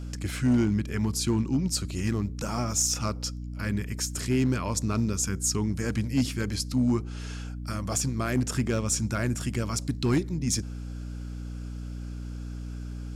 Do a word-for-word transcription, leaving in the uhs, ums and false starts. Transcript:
Gefühlen, mit Emotionen umzugehen. Und das hat eine extreme Auseinandersetzung. Wer bin ich? Wer bist du? Äh, was sind meine Trigger? Was sind deine Trigger? Was bedeuten diese